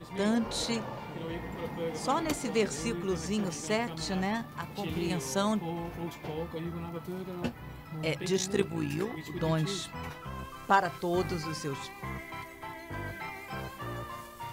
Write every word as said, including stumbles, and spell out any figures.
importante, só nesse versículozinho sete, né, a compreensão é, distribuiu dons para todos os seus